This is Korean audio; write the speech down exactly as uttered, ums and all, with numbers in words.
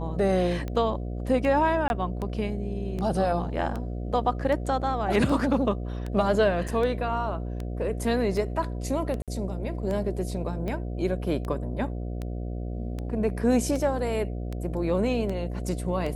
네. 너 되게 할 말 많고 괜히 맞아요. 어, 야, 너 막 그랬잖아 막 이러고 맞아요. 저희가 그, 저는 이제 딱 중학교 때 친구 한 명, 고등학교 때 친구 한 명 이렇게 있거든요. 근데 그 시절에 이제 뭐 연예인을 같이 좋아했어요.